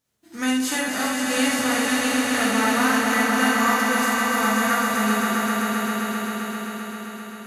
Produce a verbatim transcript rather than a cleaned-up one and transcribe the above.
Mention a place by name Kabbalah and the northwest corner of the river.